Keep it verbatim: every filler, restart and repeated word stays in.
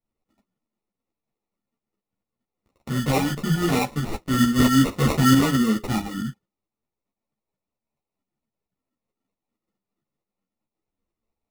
and going to the office and leave for some other time.